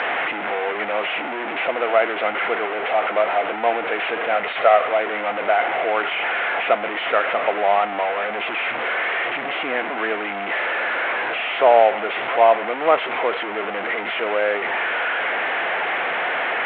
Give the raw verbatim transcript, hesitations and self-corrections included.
people. You know, some of the writers on Twitter will talk about how the moment they sit down to start writing on the back porch, somebody starts up a lawnmower, and it's just, you can't really solve this problem unless, of course, you live in an H O A.